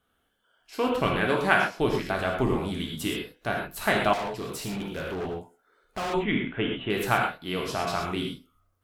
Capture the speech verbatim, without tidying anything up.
说 tornado catch 或许大家不容易理解，但菜刀就亲民得多。刀具可以切菜，也有杀伤力。